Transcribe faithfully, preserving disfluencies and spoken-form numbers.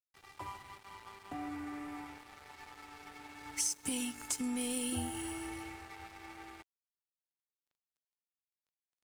Speak to me.